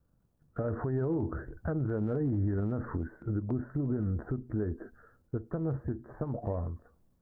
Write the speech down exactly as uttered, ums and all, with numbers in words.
Ɣef waya akk, amdan ara yegren afus deg uslugen n tutlayt d tamasit tameqqrant.